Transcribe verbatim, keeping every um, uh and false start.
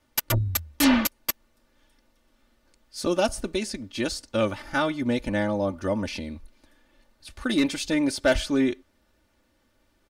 So that's the basic gist of how you make an analog drum machine. It's pretty interesting, especially